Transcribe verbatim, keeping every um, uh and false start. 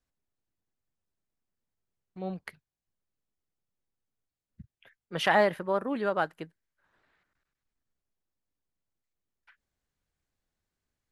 ممكن. مش عارف، بورولي بقى بعد كده.